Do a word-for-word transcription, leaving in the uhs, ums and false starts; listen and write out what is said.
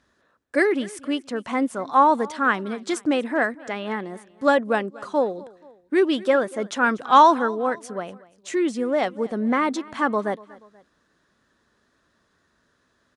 Gertie squeaked her pencil all the time, and it just made her, Diana's, blood run cold. Ruby Gillis had charmed all her warts away, true's you live, with a magic pebble that...